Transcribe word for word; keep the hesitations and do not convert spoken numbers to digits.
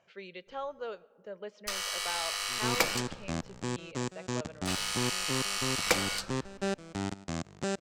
for you to tell the, the listeners about how you came to be in a sex, love, and romance.